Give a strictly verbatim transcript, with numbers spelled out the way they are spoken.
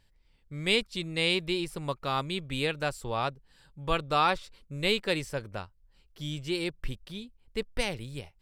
में चेन्नई दी इस मकामी बियर दा सोआद बर्दाश्त नेईं करी सकदा की जे एह् फिक्की ते भैड़ी ऐ।